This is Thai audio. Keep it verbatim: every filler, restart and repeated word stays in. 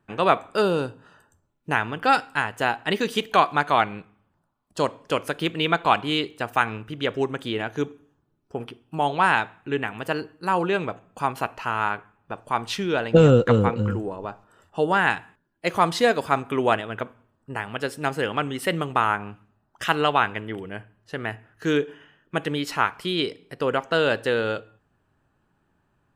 ก็แบบเออหนังมันก็อาจจะอันนี้คือคิดเกาะมาก่อนจดจดสคริปต์นี้มาก่อนที่จะฟังพี่เบียร์พูดเมื่อกี้นะคือผมมองว่าหรือหนังมันจะเล่าเรื่องแบบความศรัทธาแบบความเชื่ออะไรเงี้ยกับความกลัวว่ะเพราะว่าไอ้ความเชื่อกับความกลัวเนี่ยมันกับหนังมันจะนำเสนอมันมีเส้นบางๆขั้นระหว่างกันอยู่นะใช่ไหมคือมันจะมีฉากที่ไอ้ตัวด็อกเตอร์เจอ